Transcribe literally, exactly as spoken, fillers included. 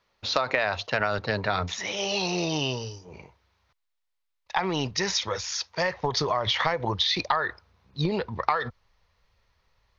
Suck ass ten out of ten times. Dang. I mean, disrespectful to our tribal chief, our, you know, our